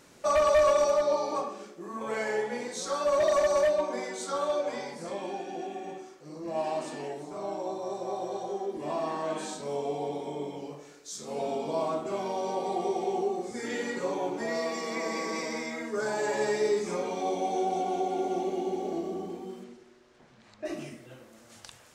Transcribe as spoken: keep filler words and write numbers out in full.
Oh, re mi sol mi sol mi do, la sol do, la sol, sol la do, mi do mi, re do. Thank you.